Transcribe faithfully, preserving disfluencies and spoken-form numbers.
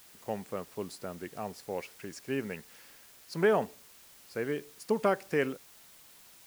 kom för en fullständig ansvarsfriskrivning. Som det är, säger vi stort tack till